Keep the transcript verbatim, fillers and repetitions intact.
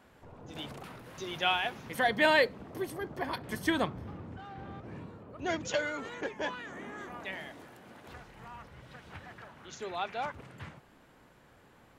Did he? Did he dive? He's right behind. He's right behind. There's two of them. No, two. Damn. You still alive, Doc?